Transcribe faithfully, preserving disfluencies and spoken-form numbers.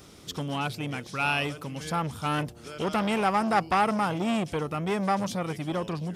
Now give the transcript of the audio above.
como Ashley McBryde, como Sam Hunt o también la banda Parma Lee, pero también vamos a recibir a otros muchos